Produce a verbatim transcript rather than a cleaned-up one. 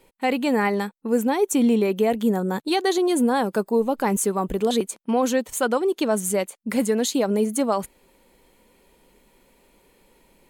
Оригинально. Вы знаете, Лилия Георгиновна, я даже не знаю, какую вакансию вам предложить. Может, в садовники вас взять? Гаденыш явно издевался.